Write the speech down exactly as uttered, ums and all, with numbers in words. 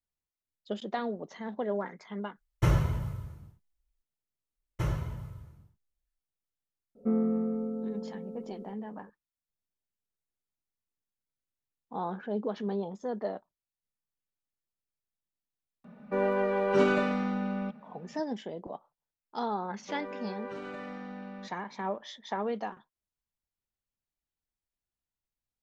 就是当午餐或者晚餐吧。嗯，想一个简单的吧。哦，水果什么颜色的？红色的水果。哦，酸甜，啥啥啥味道？